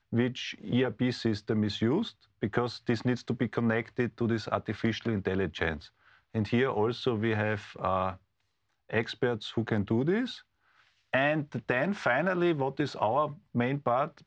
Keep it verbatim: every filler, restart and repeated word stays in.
which E R P system is used, because this needs to be connected to this artificial intelligence. And here also we have uh, experts who can do this. And then finally, what is our main part?